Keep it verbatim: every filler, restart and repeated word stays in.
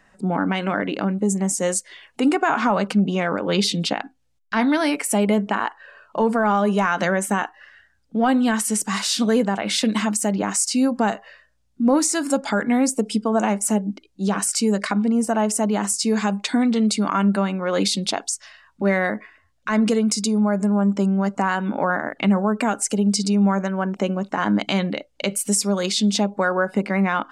more minority-owned businesses, think about how it can be a relationship. I'm really excited that overall, yeah, there was that one yes, especially that I shouldn't have said yes to, but most of the partners, the people that I've said yes to, the companies that I've said yes to have turned into ongoing relationships where I'm getting to do more than one thing with them, or Inner Workout's getting to do more than one thing with them. And it's this relationship where we're figuring out